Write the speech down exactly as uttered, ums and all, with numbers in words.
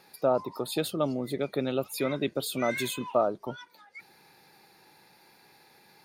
statico sia sulla musica che nell'azione dei personaggi sul palco.